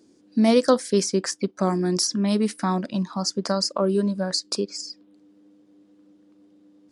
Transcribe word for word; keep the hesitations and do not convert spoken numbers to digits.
Medical physics departments may be found in hospitals or universities.